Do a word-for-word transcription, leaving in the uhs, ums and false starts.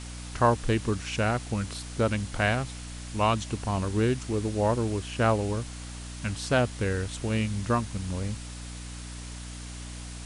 tar-papered shack went scudding past, lodged upon a ridge where the water was shallower, and sat there swaying drunkenly.